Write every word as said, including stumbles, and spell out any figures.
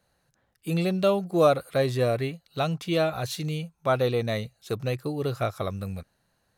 इंलेन्डआव गुवार रायजोआरि लांथिया आसिनि बादायलायनाय जोबनायखौ रोखा खालामदोंमोन।